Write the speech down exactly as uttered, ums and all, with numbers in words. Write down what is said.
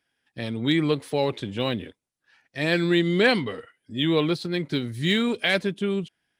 and we look forward to join you. And remember, you are listening to View Attitudes